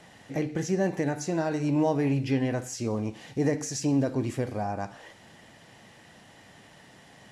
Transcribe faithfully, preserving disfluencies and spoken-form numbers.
È il presidente nazionale di Nuove Rigenerazioni ed ex sindaco di Ferrara.